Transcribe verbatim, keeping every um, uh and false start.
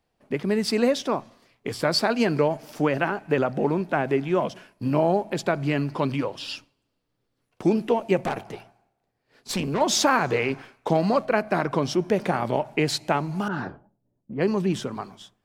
Déjeme decirle esto. Está saliendo fuera de la voluntad de Dios. No está bien con Dios. Punto y aparte. Si no sabe cómo tratar con su pecado, está mal. Ya hemos visto, hermanos.